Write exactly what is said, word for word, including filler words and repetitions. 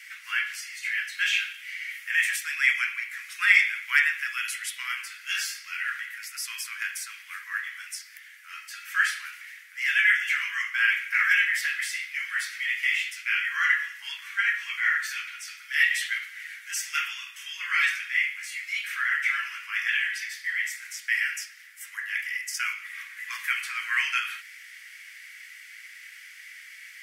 Lyme disease transmission. And interestingly, when we complained that why didn't they let us respond to this letter, because this also had similar arguments uh, to the first one, the editor of the journal wrote back, our editors had received numerous communications about your article, all critical of our acceptance of the manuscript. This level of polarized debate was unique for our journal and my editor's experience that spans four decades. So, welcome to the world of